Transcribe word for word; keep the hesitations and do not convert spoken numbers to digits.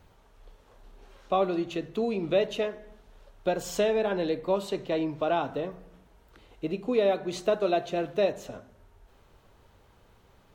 Paolo dice: tu invece persevera nelle cose che hai imparate e di cui hai acquistato la certezza.